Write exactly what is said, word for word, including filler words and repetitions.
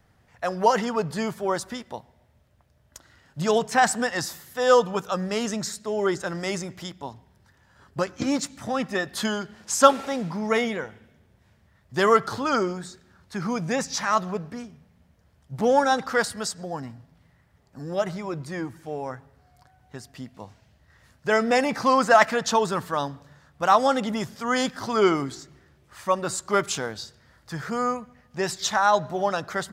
and what he would do for his people. The Old Testament is filled with amazing stories and amazing people, but each pointed to something greater. There were clues to who this child would be, born on Christmas morning, and what he would do for his people. There are many clues that I could have chosen from, but I want to give you three clues from the scriptures to who this child born on Christmas